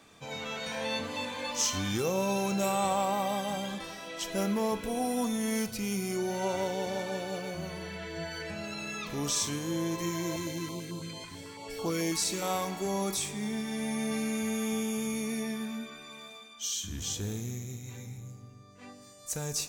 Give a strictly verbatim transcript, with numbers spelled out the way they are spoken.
只有那沉默不语的我，不时地回想过去，是谁在